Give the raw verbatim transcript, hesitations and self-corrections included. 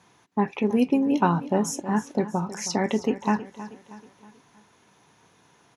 After leaving the office, Afflerbach started the Afflerbach Company.